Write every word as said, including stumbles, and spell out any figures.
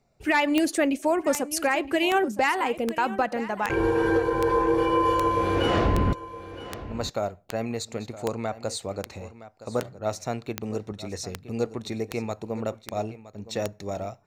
Prime news चौबीस को subscribe करें और बेल आइकन का बटन दबाएं। नमस्कार, प्राइम न्यूज़ चौबीस में आपका स्वागत है। खबर राजस्थान के डूंगरपुर जिले से। डूंगरपुर जिले के मातुगमड़ा पाल पंचायत द्वारा